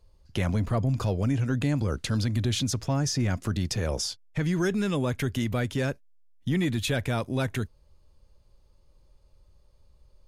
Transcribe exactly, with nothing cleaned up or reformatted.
Gambling problem? Call one eight hundred gambler. Terms and conditions apply. See app for details. Have you ridden an electric e-bike yet? You need to check out Lectric.